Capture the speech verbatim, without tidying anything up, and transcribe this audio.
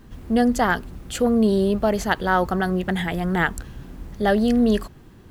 เนื่องจากช่วงนี้บริษัทเรากำลังมีปัญหาอย่างหนักแล้วยิ่งมี